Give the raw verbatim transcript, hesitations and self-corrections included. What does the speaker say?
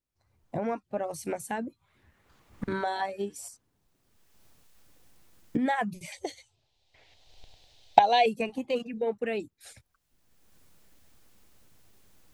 É uma próxima, sabe? Mas nada. Fala aí, o que é que tem de bom por aí?